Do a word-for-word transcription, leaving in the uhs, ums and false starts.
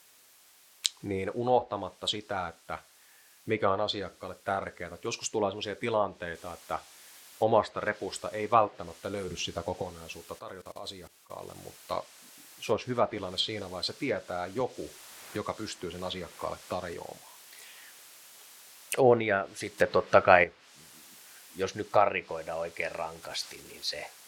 niin unohtamatta sitä, että mikä on asiakkaalle tärkeää. Että joskus tulee sellaisia tilanteita, että omasta repusta ei välttämättä löydy sitä kokonaisuutta tarjota asiakkaalle, mutta se olisi hyvä tilanne siinä vaiheessa tietää joku, joka pystyy sen asiakkaalle tarjoamaan. On, ja sitten totta kai, jos nyt karrikoidaan oikein rankasti, niin se